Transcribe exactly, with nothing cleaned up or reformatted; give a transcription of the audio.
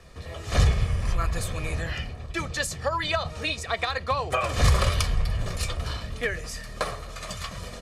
It's not this one either. Dude, just hurry up, please. I gotta go. Here it is.